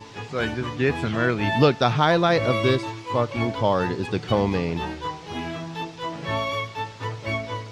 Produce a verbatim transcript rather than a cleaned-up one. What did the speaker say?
It's like, just get some early. Look, the highlight of this fucking card is the co-main.